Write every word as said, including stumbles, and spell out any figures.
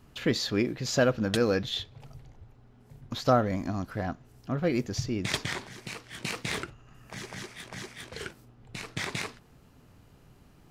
It's pretty sweet. We can set up in the village. I'm starving. Oh crap. I wonder if I can eat the seeds.